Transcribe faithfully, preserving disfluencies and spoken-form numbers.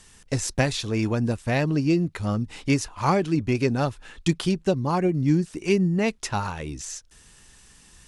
especially when the family income is hardly big enough to keep the modern youth in neckties.